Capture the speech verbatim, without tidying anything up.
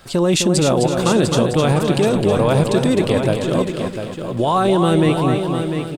Calculations about what kind of job do I have to get? What do I have to do to get that job? Why am I making